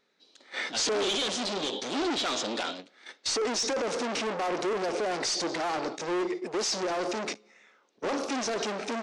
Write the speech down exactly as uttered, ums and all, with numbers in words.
所以一件事情我不用向神感恩。So instead of thinking about giving a thanks to God through this year, I'll think, what things I can think